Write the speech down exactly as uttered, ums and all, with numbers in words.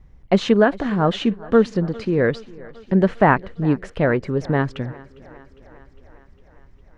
As she left the house, she burst into tears, and the fact Mewks carried to his master.